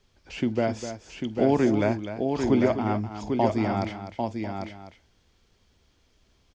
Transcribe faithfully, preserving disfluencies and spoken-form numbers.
rhywbeth, rhywbeth, o rywle, o rywle, chwilio am, oddi ar, oddi ar.